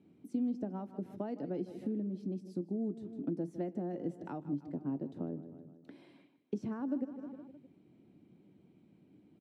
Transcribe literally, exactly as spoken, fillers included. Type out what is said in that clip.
ziemlich darauf gefreut, aber ich fühle mich nicht so gut und das Wetter ist auch nicht gerade toll. Ich habe